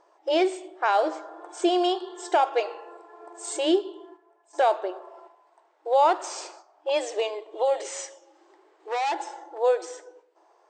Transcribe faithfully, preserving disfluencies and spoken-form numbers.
Is house. See me stopping. See stopping. Watch his wind, woods. Watch woods.